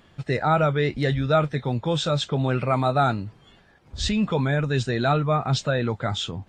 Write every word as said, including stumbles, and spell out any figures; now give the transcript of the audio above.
árabe y ayudarte con cosas como el Ramadán, sin comer desde el alba hasta el ocaso.